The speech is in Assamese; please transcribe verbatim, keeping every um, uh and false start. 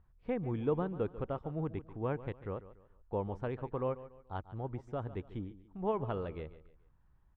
সেই মূল্যৱান দক্ষতাসমূহ দেখুওৱাৰ ক্ষেত্ৰত কৰ্মচাৰীসকলৰ আত্মবিশ্বাস দেখি বৰ ভাল লাগে।